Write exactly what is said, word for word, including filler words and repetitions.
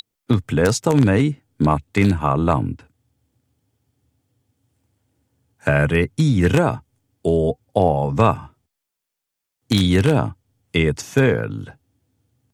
Uppläst av mig, Martin Halland. Här är Ira och Ava. Ira är ett föl.